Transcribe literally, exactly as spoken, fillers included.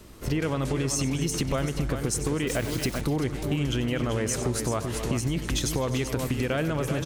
Зарегистрировано более семидесяти памятников истории, архитектуры и инженерного искусства. Из них к числу объектов федерального значения